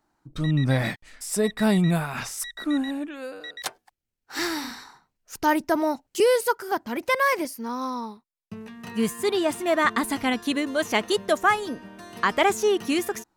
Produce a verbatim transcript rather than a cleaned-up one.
分で世界が救える。はあ、二人とも休息が足りてないですな。ぐっすり休めば朝から気分もシャキッとファイン。新しい休息